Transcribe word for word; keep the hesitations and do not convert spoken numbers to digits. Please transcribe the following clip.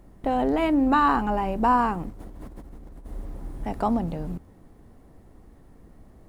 เดินเล่นบ้างอะไรบ้างแต่ก็เหมือนเดิม